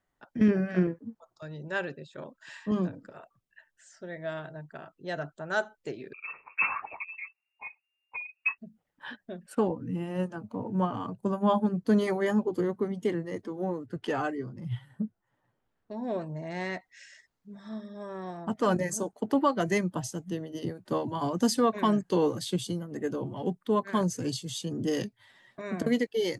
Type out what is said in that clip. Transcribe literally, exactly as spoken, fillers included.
うんなんか、うん。本当になるでしょ。うん。なんか、それが、なんか、嫌だったなっていう。うん、そうね。なんか、まあ、子供は本当に親のことをよく見てるねと思う時はあるよね。そうね。まあ、あとはね、どう、そう、言葉が伝播したっていう意味で言うと、まあ、私はうん、関東出身なんだけど、まあ、夫はうん、関西出身で、うん、時々